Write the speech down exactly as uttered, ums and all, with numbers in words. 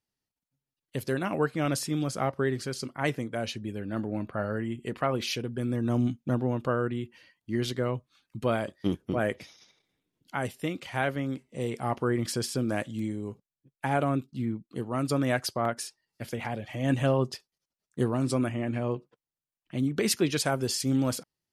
if they're not working on a seamless operating system, I think that should be their number one priority. It probably should have been their num- number one priority years ago. But mm-hmm. like, I think having a operating system that you add on, you it runs on the Xbox. If they had a handheld, it runs on the handheld. And you basically just have this seamless